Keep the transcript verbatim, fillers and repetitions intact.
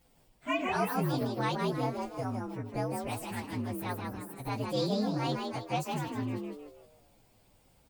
Also seen a widely loved film from Bill's Restaurant in Los Alamos about a day in the life of restaurant owner.